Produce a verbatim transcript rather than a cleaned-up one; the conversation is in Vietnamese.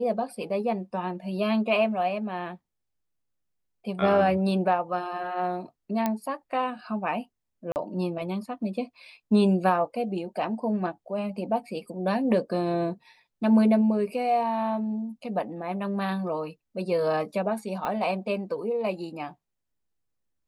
Ý là bác sĩ đã dành toàn thời gian cho em rồi em à. Thì À, vừa nhìn vào và nhan sắc á, không phải lộn, nhìn vào nhan sắc nữa chứ, nhìn vào cái biểu cảm khuôn mặt của em thì bác sĩ cũng đoán được uh, năm mươi năm mươi cái à, cái bệnh mà em đang mang rồi. Bây giờ cho bác sĩ hỏi là em tên tuổi là gì nhỉ?